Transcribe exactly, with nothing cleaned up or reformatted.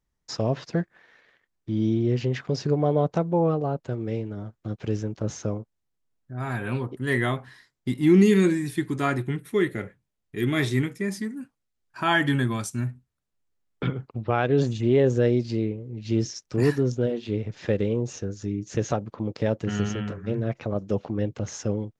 software e a gente conseguiu uma nota boa lá também na, na apresentação. Caramba, que legal. E, e o nível de dificuldade, como que foi, cara? Eu imagino que tenha sido hard o negócio, né? Vários dias aí de, de estudos, né, de referências, e você sabe como que é a T C C também, Uhum. né, aquela documentação